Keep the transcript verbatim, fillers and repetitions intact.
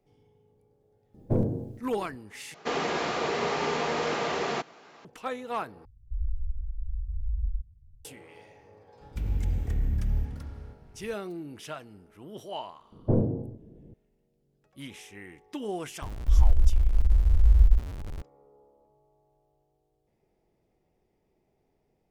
乱世拍案雪，江山如画，一时多少豪杰。